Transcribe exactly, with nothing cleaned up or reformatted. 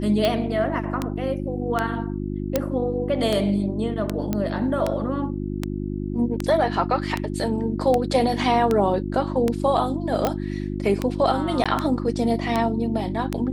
Hình như em nhớ là có một cái khu à, cái khu cái đền hình như là của người Ấn Độ đúng không? Ừ, tức là họ có khả, khu Chinatown rồi có khu phố Ấn nữa, thì khu phố Ấn nó Ờ. nhỏ hơn khu Chinatown nhưng mà nó cũng